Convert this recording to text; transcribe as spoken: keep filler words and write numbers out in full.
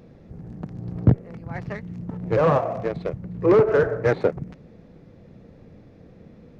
There you are, sir. Hello. Yes, sir. Luther. Yes, sir.